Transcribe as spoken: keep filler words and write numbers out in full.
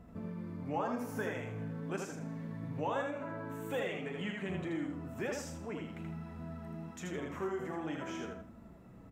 One thing, listen, one thing that you can do this week to improve your leadership.